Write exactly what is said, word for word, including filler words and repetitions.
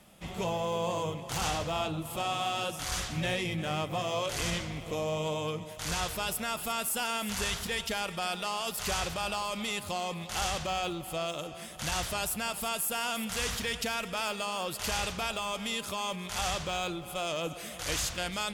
کن ابوالفضل نینواییم کن. نفس نفسم ذکر کربلاست، کربلا میخوام ابوالفضل. نفس نفسم ذکر کربلاست، کربلا میخوام ابوالفضل. عشق من